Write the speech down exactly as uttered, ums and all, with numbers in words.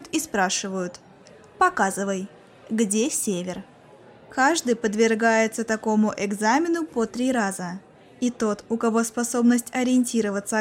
и спрашивают: «Показывай, где север?» Каждый подвергается такому экзамену по три раза. И тот, у кого способность ориентироваться